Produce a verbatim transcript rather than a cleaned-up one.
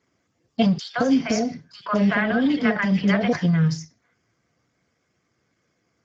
Entonces contaron la cantidad de páginas.